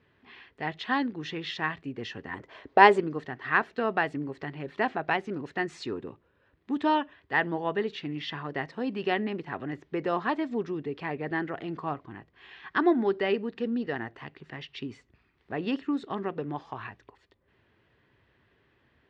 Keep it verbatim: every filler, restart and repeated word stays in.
در چند گوشه شهر دیده شدند. بعضی میگفتند هفت تا، بعضی میگفتند هفده و بعضی میگفتند سی و دو. بوتار در مقابل چنین شهادت‌های دیگر نمی‌توانست بداهت وجود کرگدن را انکار کند، اما مدعی بود که می‌داند تکلیفش چیست و یک روز آن را به ما خواهد گفت.